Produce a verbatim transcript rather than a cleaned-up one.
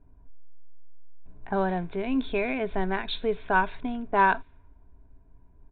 And what I'm doing here is I'm actually softening that